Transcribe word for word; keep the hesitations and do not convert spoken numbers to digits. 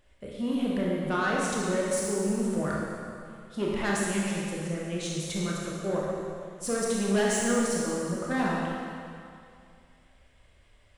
that he had been advised to wear the school uniform. He had passed the entrance examinations two months before, so as to be less noticeable in the crowd.